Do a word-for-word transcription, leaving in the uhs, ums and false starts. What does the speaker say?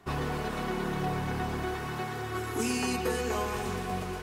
We belong.